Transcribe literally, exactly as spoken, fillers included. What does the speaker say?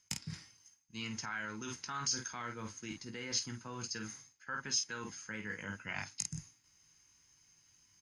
The entire Lufthansa cargo fleet today is composed of purpose-built freighter aircraft.